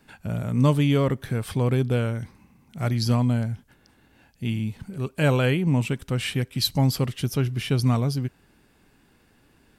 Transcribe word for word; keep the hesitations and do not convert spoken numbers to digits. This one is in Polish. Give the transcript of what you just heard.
Nowy Jork, Florydę, Arizonę i L A. Może ktoś, jakiś sponsor czy coś by się znalazł.